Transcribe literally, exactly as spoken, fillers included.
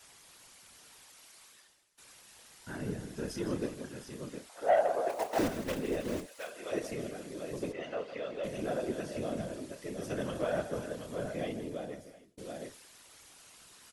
Ah, ya. Entonces, sí, porque, sí, porque, claro, porque en realidad te iba a decir, te iba a decir que tienes la opción de alquilar la habitación, la habitación te sale más barato, sale más barato, que hay lugares, hay lugares